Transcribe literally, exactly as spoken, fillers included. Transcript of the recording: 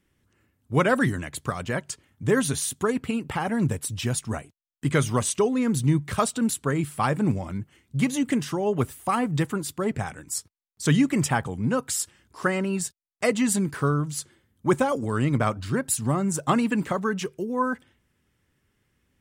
Whatever your next project, there's a spray paint pattern that's just right. Because Rust-Oleum's new Custom Spray five in one gives you control with five different spray patterns. So you can tackle nooks, crannies, edges, and curves without worrying about drips, runs, uneven coverage, or